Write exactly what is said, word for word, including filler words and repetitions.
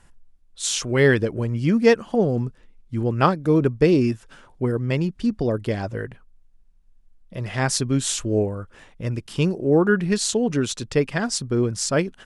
Swear that when you get home, you will not go to bathe where many people are gathered." And Hassebu swore, and the king ordered his soldiers to take Hassebu in sight